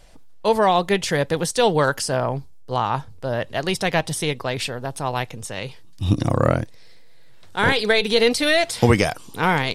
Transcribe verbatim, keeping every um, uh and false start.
overall, good trip. It was still work, so blah. But at least I got to see a glacier. That's all I can say. All right. All right, you ready to get into it? What we got? All right.